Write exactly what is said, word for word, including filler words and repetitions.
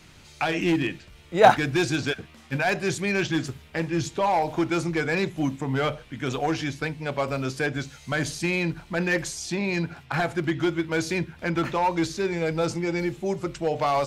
I eat it. Yeah. Okay, this is it. And I this Wiener Schnitzel. And this dog who doesn't get any food from her because all she's thinking about on the set is my scene, my next scene. I have to be good with my scene. And the dog is sitting and doesn't get any food for twelve hours.